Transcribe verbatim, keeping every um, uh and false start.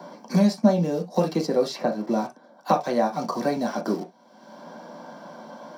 Match नायनो हर गेजेराव सिखारोब्ला आफाया आंखौ रायनो हागौ।